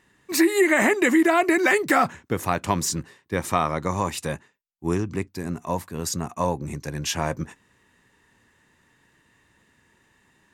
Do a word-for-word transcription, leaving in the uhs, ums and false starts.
»Sie Ihre Hände wieder an den Lenker«, befahl Thompson. Der Fahrer gehorchte. Will blickte in aufgerissene Augen hinter den Scheiben.